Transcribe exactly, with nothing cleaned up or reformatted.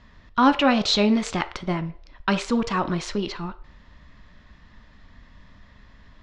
After I had shown the step to them, I sought out my sweetheart.